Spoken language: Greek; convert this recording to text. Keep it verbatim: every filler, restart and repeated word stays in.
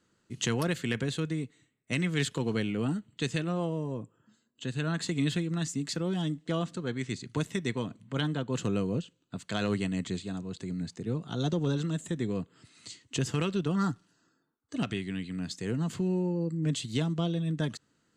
Και εγώ ρε φίλε πες ότι δεν βρίσκω κοπέλου και θέλω, και θέλω να ξεκινήσω γυμναστική, ξέρω να πιάω αυτοπεποίθηση. Που είναι θετικό. Μπορεί να είναι κακός ο λόγος, να βγάλω γενέτσες για να πάω στο γυμναστήριο, αλλά το αποτέλεσμα είναι θετικό. Και θεωρώ του το να δεν να πήγαινε γυμναστήριο, αφού με τσιγιάν πάλι είναι εντάξει.